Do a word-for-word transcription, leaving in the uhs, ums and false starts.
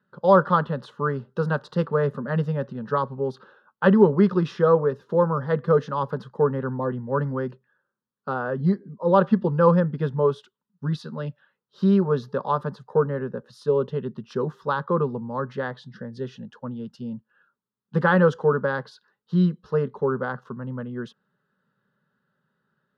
All our content's free. Doesn't have to take away from anything at the Undroppables. I do a weekly show with former head coach and offensive coordinator Marty Morningwig. Uh, you, a lot of people know him because most recently he was the offensive coordinator that facilitated the Joe Flacco to Lamar Jackson transition in twenty eighteen. The guy knows quarterbacks. He played quarterback for many, many years.